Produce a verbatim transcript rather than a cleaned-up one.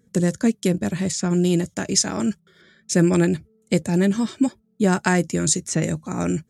ajattelin, että kaikkien perheissä on niin, että isä on semmoinen etäinen hahmo ja äiti on sitten se, joka on